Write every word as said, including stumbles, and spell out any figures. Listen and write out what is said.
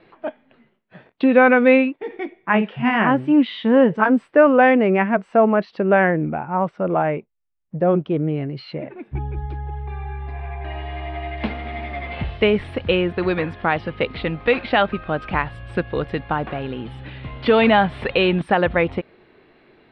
Do you know what I mean? I can. As you should. I'm still learning. I have so much to learn, but also like, don't give me any shit. This is the Women's Prize for Fiction Bookshelfie podcast, supported by Baileys. Join us in celebrating